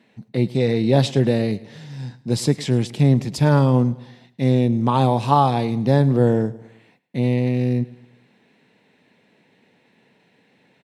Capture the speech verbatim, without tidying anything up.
A K A yesterday, the Sixers came to town in Mile High in Denver, and